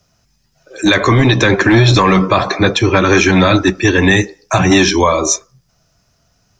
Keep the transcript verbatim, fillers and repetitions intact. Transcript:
La commune est incluse dans le parc naturel régional des Pyrénées ariégeoises.